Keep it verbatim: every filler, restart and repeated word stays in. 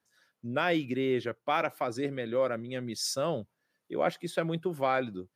na igreja para fazer melhor a minha missão, eu acho que isso é muito válido.